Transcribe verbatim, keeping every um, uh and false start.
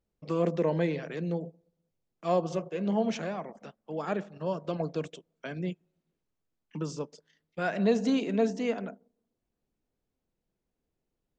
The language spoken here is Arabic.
ادوار دراميه، لانه اه بالظبط، لانه هو مش هيعرف ده، هو عارف ان هو ده مقدرته، فاهمني؟ بالظبط. فالناس دي الناس دي انا